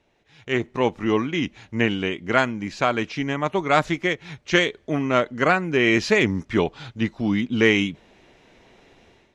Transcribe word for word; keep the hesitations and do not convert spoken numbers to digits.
E proprio lì, nelle grandi sale cinematografiche, c'è un grande esempio di cui lei